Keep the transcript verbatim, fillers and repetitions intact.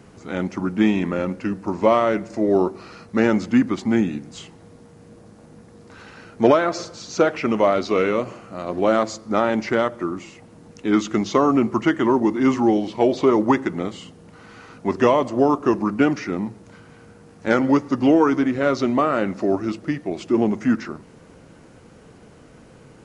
and to redeem and to provide for man's deepest needs. The last section of Isaiah, uh, the last nine chapters, is concerned in particular with Israel's wholesale wickedness, with God's work of redemption, and with the glory that he has in mind for his people still in the future.